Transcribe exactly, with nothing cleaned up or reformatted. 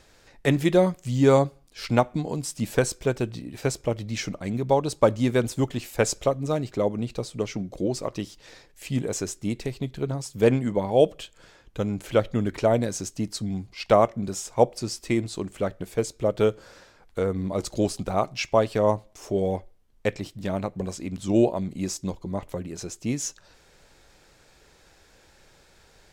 Entweder wir schnappen uns die Festplatte, die Festplatte, die schon eingebaut ist. Bei dir werden es wirklich Festplatten sein. Ich glaube nicht, dass du da schon großartig viel S S D-Technik drin hast. Wenn überhaupt, dann vielleicht nur eine kleine S S D zum Starten des Hauptsystems und vielleicht eine Festplatte ähm, als großen Datenspeicher. Vor etlichen Jahren hat man das eben so am ehesten noch gemacht, weil die S S Ds